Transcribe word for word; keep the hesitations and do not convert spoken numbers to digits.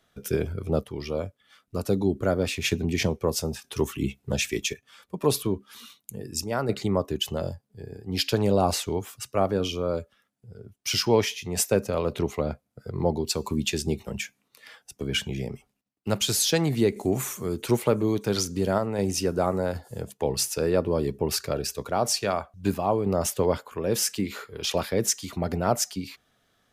w naturze, dlatego uprawia się siedemdziesiąt procent trufli na świecie. Po prostu zmiany klimatyczne, niszczenie lasów sprawia, że w przyszłości niestety, ale trufle mogą całkowicie zniknąć z powierzchni Ziemi. Na przestrzeni wieków trufle były też zbierane i zjadane w Polsce. Jadła je polska arystokracja, bywały na stołach królewskich, szlacheckich, magnackich.